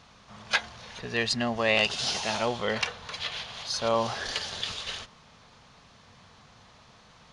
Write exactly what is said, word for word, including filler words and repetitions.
because there's no way I can get that over. So